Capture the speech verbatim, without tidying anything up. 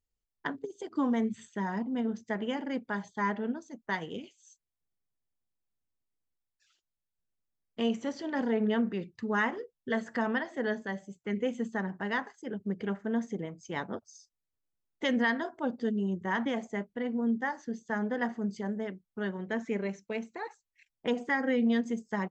Antes de comenzar, me gustaría repasar unos detalles. Esta es una reunión virtual. Las cámaras de los asistentes están apagadas y los micrófonos silenciados. Tendrán la oportunidad de hacer preguntas usando la función de preguntas y respuestas. Esta reunión se está